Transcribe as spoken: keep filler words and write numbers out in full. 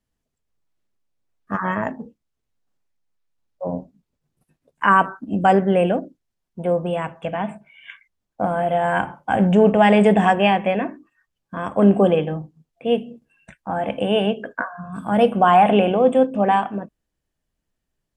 हाँ, तो आप बल्ब ले लो, जो भी है आपके पास। और अ, जूट वाले जो धागे आते हैं ना, हाँ उनको ले लो। ठीक। और एक अ, और एक वायर ले लो जो थोड़ा